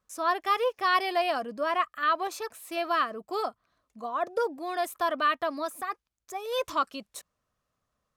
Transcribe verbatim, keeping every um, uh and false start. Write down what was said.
सरकारी कार्यालयहरूद्वारा आवश्यक सेवाहरूको घट्दो गुणस्तरबाट म साँच्चै थकित छु।